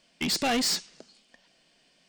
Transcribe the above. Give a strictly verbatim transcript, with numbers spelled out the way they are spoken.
space